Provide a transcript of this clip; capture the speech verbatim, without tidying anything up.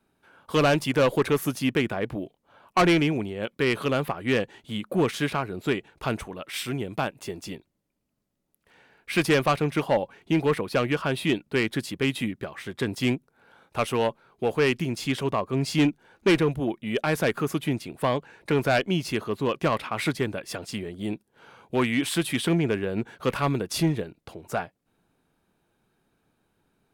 荷兰籍的货车司机被逮捕，二零零五年被荷兰法院以过失杀人罪判处了十年半监禁。事件发生之后，英国首相约翰逊对这起悲剧表示震惊。他说：“我会定期收到更新，内政部与埃塞克斯郡警方正在密切合作调查事件的详细原因。我与失去生命的人和他们的亲人同在。”